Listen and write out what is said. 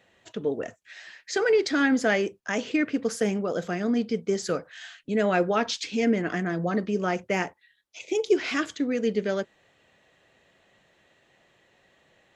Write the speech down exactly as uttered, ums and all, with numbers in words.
comfortable with. So many times I, I hear people saying, well, if I only did this, or, you know, I watched him and, and I want to be like that. I think you have to really develop